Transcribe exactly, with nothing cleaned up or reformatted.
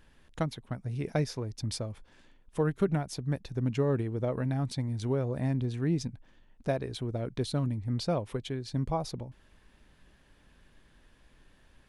Consequently, he isolates himself, for he could not submit to the majority without renouncing his will and his reason, that is, without disowning himself, which is impossible.